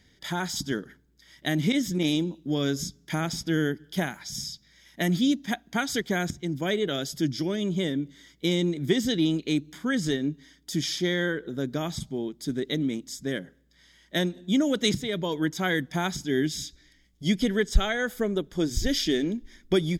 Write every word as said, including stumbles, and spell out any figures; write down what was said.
pastor. And his name was Pastor Cass. And he, pa- Pastor Cass invited us to join him in visiting a prison to share the gospel to the inmates there. And you know what they say about retired pastors? You can retire from the position, but you